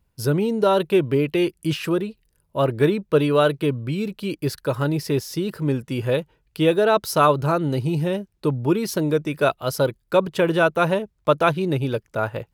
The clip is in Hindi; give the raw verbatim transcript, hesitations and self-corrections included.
ज़मींदार के बेटे ईश्वरी और गरीब परिवार के बीर की इस कहानी से सीख मिलती है कि अगर आप सावधान नहीं हैं तो बुरी संगति का असर कब चढ़ जाता है, पता ही नहीं लगता है।